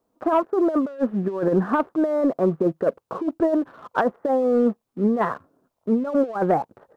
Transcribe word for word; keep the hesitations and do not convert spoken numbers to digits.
Council members Jordan Huffman and Jacob Coupin are saying, nah, no more of that.